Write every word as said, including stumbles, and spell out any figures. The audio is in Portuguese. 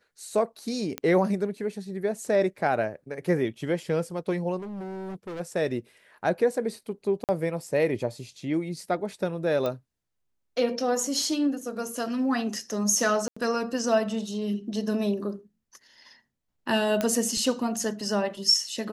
Só que eu ainda não tive a chance de ver a série, cara. Né, quer dizer, eu tive a chance, mas tô enrolando muito pra ver a série. Aí eu queria saber se tu, tu tá vendo a série, já assistiu e se tá gostando dela. Eu tô assistindo, tô gostando muito, tô ansiosa pelo episódio de, de domingo. Ah, você assistiu quantos episódios? Chegou